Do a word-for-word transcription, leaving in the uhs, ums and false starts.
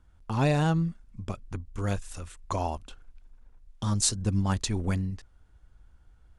"I am but the breath of God," answered the mighty wind.